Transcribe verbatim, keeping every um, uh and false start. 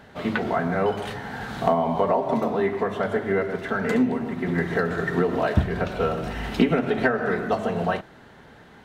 people I know. Um, but ultimately, of course, I think you have to turn inward to give your characters real life. You have to, even if the character is nothing like